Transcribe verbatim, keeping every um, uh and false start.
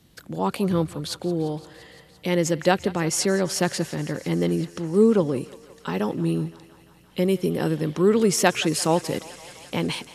walking home from school and is abducted by a serial sex offender, and then he's brutally, I don't mean anything other than brutally sexually assaulted and